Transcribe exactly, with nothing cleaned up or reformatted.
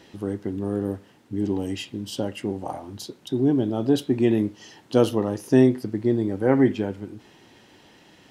rape and murder, mutilation, and sexual violence to women. Now, this beginning does what I think the beginning of every judgment